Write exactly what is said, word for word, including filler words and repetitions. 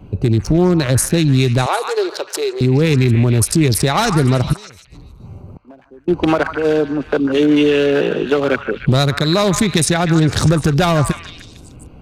تليفون السيد عادل الخبتاني والي المنستير. سي عادل مرحبا بكم. مرحبا بمستمعي جوهر اف ام. بارك الله فيك يا سي عادل انك قبلت الدعوه.